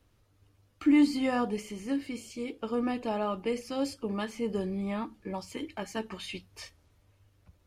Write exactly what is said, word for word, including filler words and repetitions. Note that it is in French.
Plusieurs de ses officiers remettent alors Bessos aux Macédoniens lancés à sa poursuite.